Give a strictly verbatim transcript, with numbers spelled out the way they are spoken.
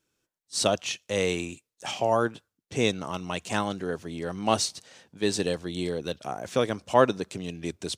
such a hard pin on my calendar every year, a must visit every year, that I feel like I'm part of the community at this